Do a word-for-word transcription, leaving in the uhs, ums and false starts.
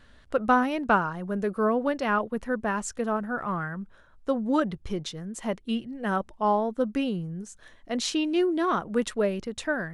But by and by, when the girl went out with her basket on her arm, the wood pigeons had eaten up all the beans, and she knew not which way to turn.